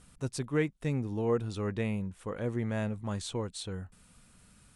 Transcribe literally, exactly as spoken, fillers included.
That's a great thing the Lord has ordained for every man of my sort, sir.